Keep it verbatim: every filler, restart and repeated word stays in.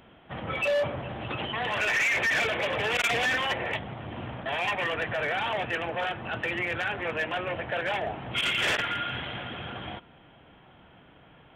La gente a la postura, bueno. No, pues lo descargamos, y a lo mejor antes que llegue el año, además lo descargamos.